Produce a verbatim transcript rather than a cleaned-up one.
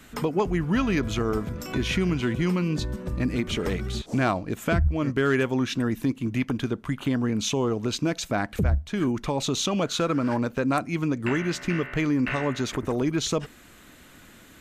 But what we really observe is humans are humans and apes are apes. Now, if fact one buried evolutionary thinking deep into the Precambrian soil, this next fact, fact two, tosses so much sediment on it that not even the greatest team of paleontologists with the latest sub...